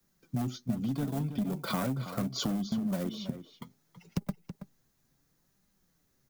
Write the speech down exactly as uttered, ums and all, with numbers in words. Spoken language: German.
mussten wiederum die lokalen Franzosen weichen.